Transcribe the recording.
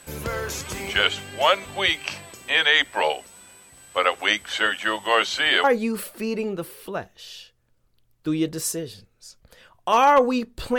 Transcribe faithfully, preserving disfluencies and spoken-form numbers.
Just one week in April. But a week, Sergio Garcia. Are you feeding the flesh through your decisions? Are we planning